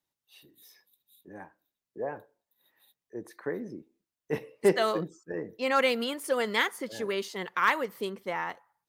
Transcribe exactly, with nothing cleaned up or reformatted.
Jeez. Yeah. Yeah. It's crazy. It's So, insane. you know what I mean? So in that Yeah. situation, I would think that